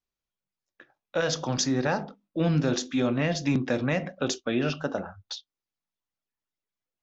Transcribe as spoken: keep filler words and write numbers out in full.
És considerat un dels pioners d'Internet als Països Catalans.